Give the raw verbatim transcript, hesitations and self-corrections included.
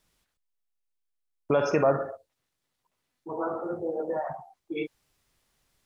plus के बाद